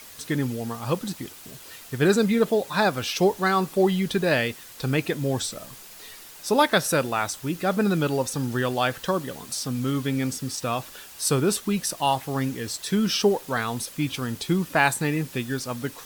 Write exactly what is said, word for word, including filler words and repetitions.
It's getting warmer. I hope it's beautiful. If it isn't beautiful, I have a short round for you today to make it more so. So like I said last week, I've been in the middle of some real life turbulence, some moving and some stuff. So this week's offering is two short rounds featuring two fascinating figures of the